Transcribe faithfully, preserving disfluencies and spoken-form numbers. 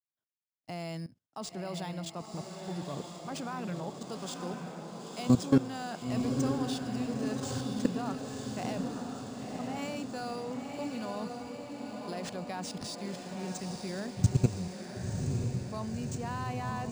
En als ze er wel zijn, dan stap ik nog op de boot. Maar ze waren er nog, dus dat was top. En Wat toen uh, heb ik Thomas gedurende de dag geappt. Van, hey To, kom je nog? Leeflocatie gestuurd voor vierentwintig uur. Kwam niet, ja, ja...